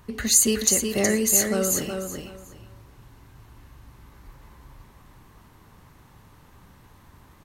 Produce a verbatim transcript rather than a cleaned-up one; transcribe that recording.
He perceived, perceived it very, it very slowly. slowly.